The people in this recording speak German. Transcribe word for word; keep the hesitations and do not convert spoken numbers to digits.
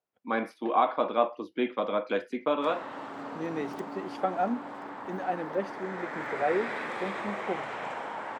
Meinst du a Quadrat plus b Quadrat gleich c Quadrat? Nee, nee, ich, ich fange an in einem rechtwinkligen Dreipunkt.